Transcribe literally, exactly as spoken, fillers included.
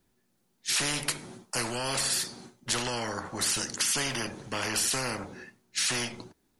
Sheikh Awais Jalloh was succeeded by his son, Sheikh